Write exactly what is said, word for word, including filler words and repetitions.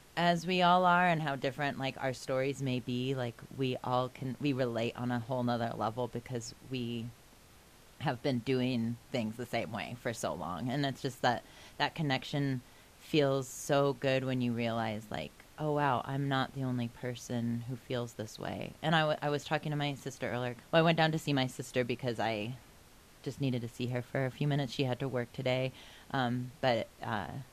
as we all are, and how different like our stories may be, like we all can we relate on a whole nother level because we have been doing things the same way for so long. And it's just that that connection feels so good when you realize like, oh wow, I'm not the only person who feels this way. And I, w- I was talking to my sister earlier. Well, I went down to see my sister because I just needed to see her for a few minutes. She had to work today. Um, but uh,